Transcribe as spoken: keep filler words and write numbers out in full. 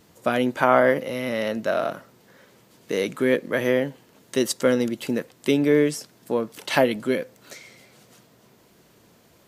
fighting power, and uh, the grip right here fits firmly between the fingers for tighter grip.